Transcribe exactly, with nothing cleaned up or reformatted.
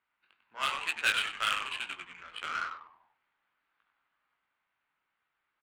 ما هم که تشریف فرما شده بودیم ناچارم.